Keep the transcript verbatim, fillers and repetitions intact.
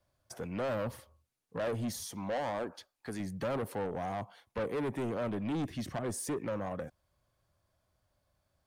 enough, right? He's smart because he's done it for a while, but anything underneath, he's probably sitting on all that.